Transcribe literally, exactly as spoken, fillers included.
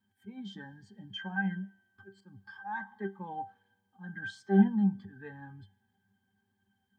Ephesians and try and put some practical understanding to them